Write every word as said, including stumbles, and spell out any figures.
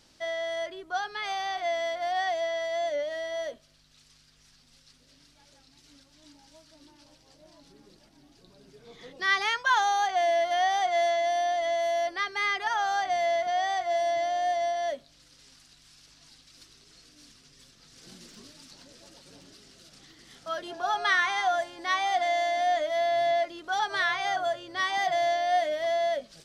Riboma na lembo na mero Riboma